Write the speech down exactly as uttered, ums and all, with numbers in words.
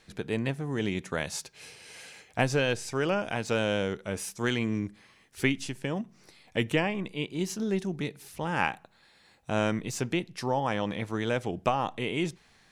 but they're never really addressed. As a thriller, as a, a thrilling feature film, again, it is a little bit flat. Um, it's a bit dry on every level, but it is